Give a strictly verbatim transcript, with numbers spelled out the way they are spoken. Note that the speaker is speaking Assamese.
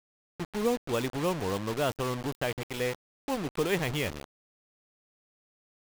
কুকুৰৰ পোৱালিবোৰৰ মৰম লগা আচৰণবোৰ চাই থাকিলে মোৰ মুখলৈ হাঁহি আহে।